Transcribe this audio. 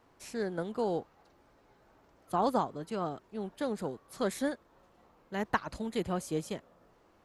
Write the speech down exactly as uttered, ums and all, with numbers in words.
是能够早早的就要用正手侧身来打通这条斜线。